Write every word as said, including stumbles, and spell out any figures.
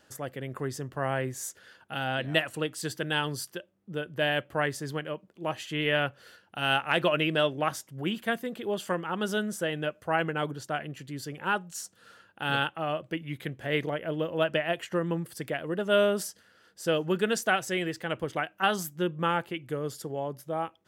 It's like an increase in price. Uh, yeah. Netflix just announced that their prices went up last year. Uh, I got an email last week, I think it was, from Amazon saying that Prime are now going to start introducing ads, uh, yeah. uh, but you can pay like a little bit extra a month to get rid of those. So we're going to start seeing this kind of push. Like as the market goes towards that,